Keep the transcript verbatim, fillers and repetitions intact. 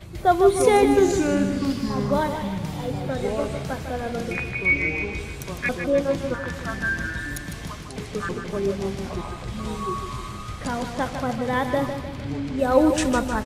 Estamos certos. Agora a história vai se passar na nossa história. Apenas uma calça quadrada e a última parte.